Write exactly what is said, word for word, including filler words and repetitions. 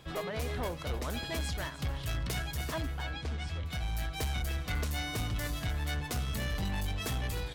Promenade Holker, One Place Lounge, and Bank